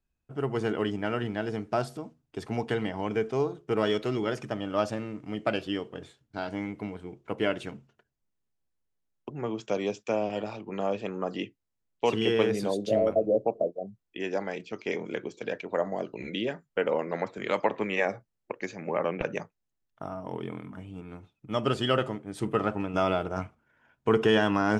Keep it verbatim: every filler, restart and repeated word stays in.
Pero pues el original original es en Pasto, que es como que el mejor de todos, pero hay otros lugares que también lo hacen muy parecido, pues, o sea, hacen como su propia versión. Me gustaría estar alguna vez en uno allí, Sí, porque pues mi eso es novia es chimba. allá de Popayán y ella me ha dicho que le gustaría que fuéramos algún día, pero no hemos tenido la oportunidad porque se mudaron de allá. Ah, obvio, me imagino. No, pero sí lo recom- súper recomendado, la verdad. Porque además